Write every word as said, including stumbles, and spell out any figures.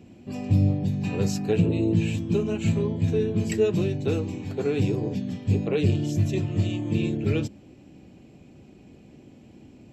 Расскажи, что нашел ты в забытом краю, и про истинный мир.